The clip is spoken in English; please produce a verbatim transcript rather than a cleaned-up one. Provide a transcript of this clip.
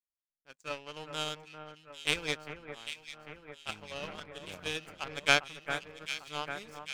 That's a little known alias of mine. Uh, hello, I'm David. I'm the guy from the Bachelor of Zombies.